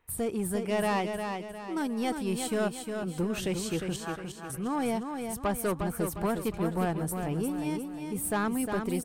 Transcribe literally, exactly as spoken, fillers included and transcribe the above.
и загорать, но нет еще душащих зноя, способных испортить любое настроение и самые потрясающие